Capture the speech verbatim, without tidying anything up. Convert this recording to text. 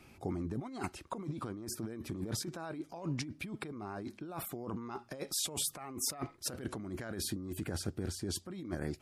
come indemoniati. Come dico ai miei studenti universitari, oggi più che mai la forma è sostanza. Saper comunicare significa sapersi esprimere.